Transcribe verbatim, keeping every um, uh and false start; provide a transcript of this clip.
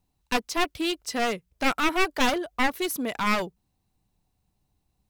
अच्छा ठीक छै तँ अहाँ काल्हि ऑफिसमे आउ।